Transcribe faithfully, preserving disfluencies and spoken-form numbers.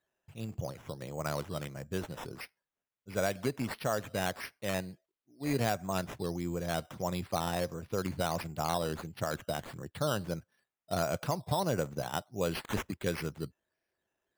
pain point for me when I was running my businesses, is that I'd get these chargebacks, and we would have months where we would have twenty-five thousand dollars or thirty thousand dollars in chargebacks and returns, and uh, a component of that was just because of the